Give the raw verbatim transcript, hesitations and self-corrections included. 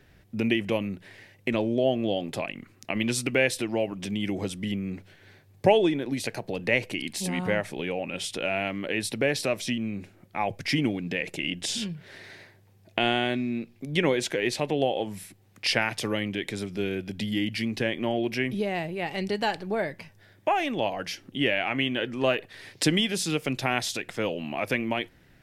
than they've done in a long, long time. I mean, this is the best that Robert De Niro has been probably in at least a couple of decades, to wow. be perfectly honest. Um, it's the best I've seen Al Pacino in decades. Mm. And, you know, it's it's had a lot of chat around it because of the, the de-aging technology. Yeah, yeah. And did that work? By and large, yeah. I mean, like, to me, this is a fantastic film. I think my